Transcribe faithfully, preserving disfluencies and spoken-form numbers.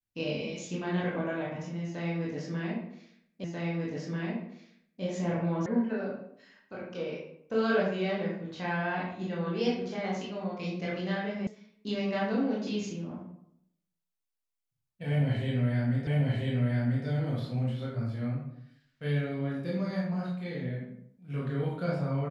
que si mal no recuerdo la canción es Die With a Smile, es Die With a Smile, es hermoso, porque todos los días lo escuchaba y lo volví a escuchar así como que interminables veces y me encantó muchísimo. Ya me imagino, ya, a mí, me imagino, ya, a mí también me gustó mucho esa canción, pero el tema es más que lo que buscas ahora.